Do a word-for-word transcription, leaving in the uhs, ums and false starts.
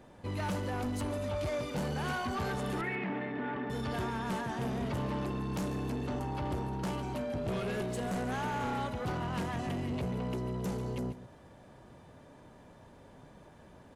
Got down to the gate and I was dreaming of the night. Would it turn out right?